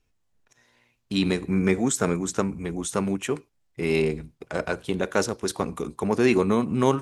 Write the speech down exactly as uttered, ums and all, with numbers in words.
Y me, me gusta, me gusta, me gusta mucho. Eh, a- aquí en la casa, pues, cuando, como te digo, no, no